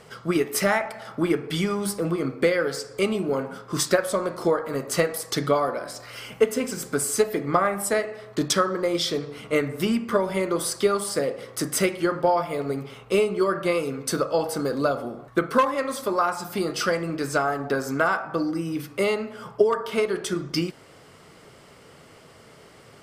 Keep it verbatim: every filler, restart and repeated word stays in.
We attack, we abuse, and we embarrass anyone who steps on the court and attempts to guard us. It takes a specific mindset, determination, and the pro handle skill set to take your ball handling and your game to the ultimate level. The Pro Handle's philosophy and training design does not believe in or cater to defense.